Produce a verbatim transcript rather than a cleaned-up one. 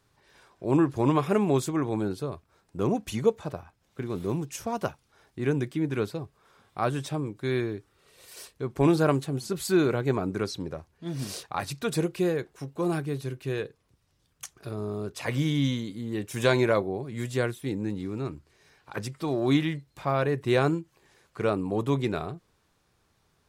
오늘 보는 하는 모습을 보면서 너무 비겁하다. 그리고 너무 추하다. 이런 느낌이 들어서 아주 참 그 보는 사람 참 씁쓸하게 만들었습니다. 음흠. 아직도 저렇게 굳건하게 저렇게 어, 자기의 주장이라고 유지할 수 있는 이유는 아직도 오일팔에 대한 그러한 모독이나